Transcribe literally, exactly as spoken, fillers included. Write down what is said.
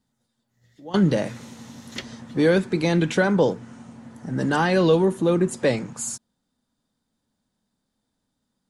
One day, the earth began to tremble, and the Nile overflowed its banks.